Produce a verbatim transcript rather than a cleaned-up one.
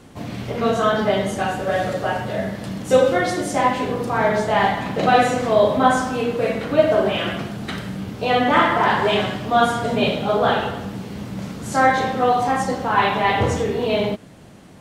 It goes on to then discuss the red reflector. So first, the statute requires that the bicycle must be equipped with a lamp, and that that lamp must emit a light. Sergeant Pearl testified that Mister Ian